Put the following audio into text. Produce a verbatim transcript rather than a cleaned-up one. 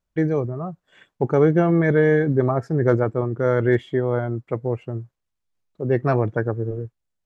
जो होता है ना, वो कभी कभी मेरे दिमाग से निकल जाता है, उनका रेशियो एंड प्रोपोर्शन। तो देखना पड़ता है कभी कभी।